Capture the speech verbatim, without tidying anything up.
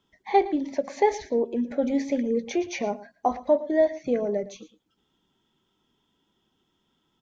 had been successful in producing literature of popular theology.